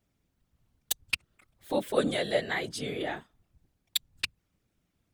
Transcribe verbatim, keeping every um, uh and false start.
Fofonye le Nigeria.